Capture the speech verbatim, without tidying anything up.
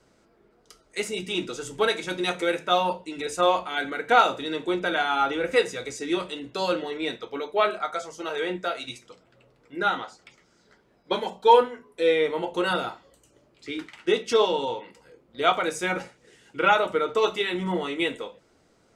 es indistinto. Se supone que ya tenías que haber estado ingresado al mercado, teniendo en cuenta la divergencia que se dio en todo el movimiento. Por lo cual, acá son zonas de venta y listo. Nada más. Vamos con, eh, vamos con A D A. ¿Sí? De hecho, le va a parecer raro, pero todos tienen el mismo movimiento.